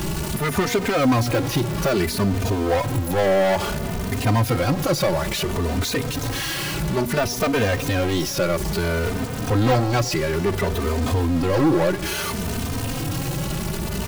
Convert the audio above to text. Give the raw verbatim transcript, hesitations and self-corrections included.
För det första tror jag att man ska titta liksom på vad kan man förvänta sig av aktier på lång sikt. De flesta beräkningar visar att eh, på långa serier, då pratar vi om hundra år,